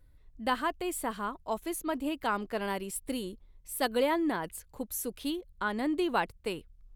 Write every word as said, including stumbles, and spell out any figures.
दहा ते सहा ऑफिसमध्ये काम करणारी स्त्री सगळ्यांनाच खूप सुखी आनंदी वाटते.